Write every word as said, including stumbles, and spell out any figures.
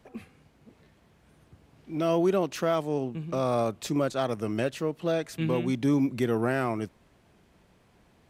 No, we don't travel mm-hmm. uh, too much out of the Metroplex, mm-hmm. but we do get around.